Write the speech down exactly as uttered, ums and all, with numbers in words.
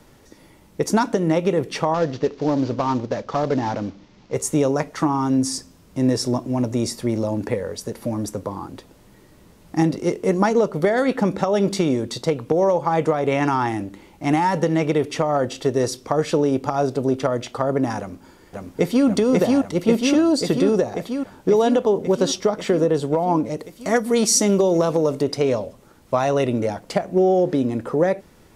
It's not the negative charge that forms a bond with that carbon atom, it's the electrons in this one of these three lone pairs that forms the bond. And it, it might look very compelling to you to take borohydride anion and add the negative charge to this partially positively charged carbon atom. If you do that, if you, if you if choose you, to you, do that, you, you'll end up with you, a structure you, that is wrong at every single level of detail, violating the octet rule, being incorrect.